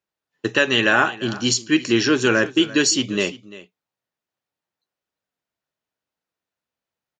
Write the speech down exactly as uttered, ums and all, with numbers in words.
Cette année-là, il dispute les Jeux olympiques de Sydney.